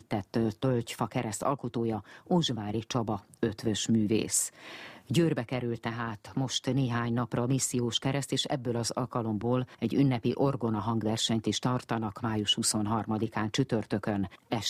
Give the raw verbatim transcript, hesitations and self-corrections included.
tett tölgyfa kereszt alkotója, Ozsvári Csaba ötvös művész. Győrbe került tehát most néhány napra a missziós kereszt, és ebből az alkalomból egy ünnepi orgona hangversenyt is tartanak május huszonharmadikán csütörtökön este.